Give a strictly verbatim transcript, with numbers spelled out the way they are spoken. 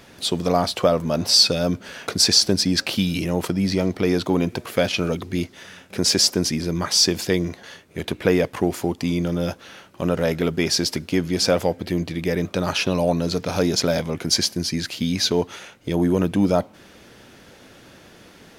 So over the last twelve months, um, consistency is key. You know, for these young players going into professional rugby, consistency is a massive thing. You know, to play at Pro fourteen on a on a regular basis, to give yourself opportunity to get international honours at the highest level, consistency is key. So, you know, we want to do that.